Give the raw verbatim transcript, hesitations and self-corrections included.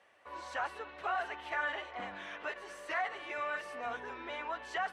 I suppose I counted in, but to say that you must know that me will just